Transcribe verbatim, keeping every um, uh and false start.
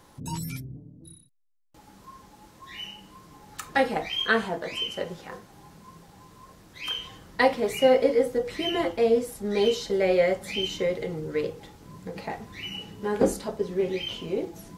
Okay, I have it. It's over here. Okay, so it is the Puma Ace Mesh Layer t-shirt in red. Okay, now this top is really cute.